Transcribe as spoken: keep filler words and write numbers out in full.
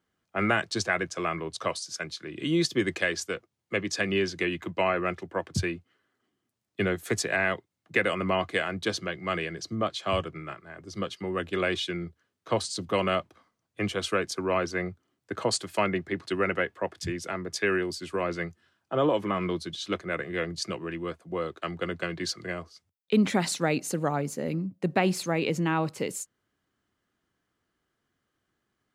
And that just added to landlords' costs, essentially. It used to be the case that maybe ten years ago you could buy a rental property, you know, fit it out, get it on the market and just make money. And it's much harder than that now. There's much more regulation. Costs have gone up. Interest rates are rising. The cost of finding people to renovate properties and materials is rising. And a lot of landlords are just looking at it and going, it's not really worth the work. I'm going to go and do something else. Interest rates are rising. The base rate is now at its